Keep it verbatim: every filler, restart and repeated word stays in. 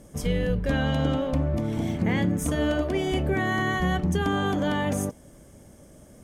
to go, and so we grabbed all our